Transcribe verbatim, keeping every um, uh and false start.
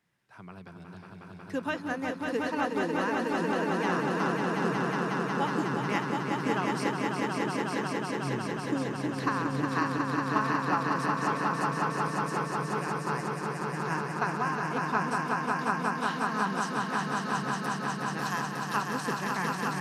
ทำอะไรแบบนั้นคือเพราะฉะนั้นเนี่ยคือถ้าเราดูว่าอย่างว่าหึงเนี่ยคือเราเชื่อคู่ขาขาว่าเราสักสักสักสักสักสักสักสักสักสักไปนะคะแต่ว่าไอ้ความความความความความความรู้สึกในการ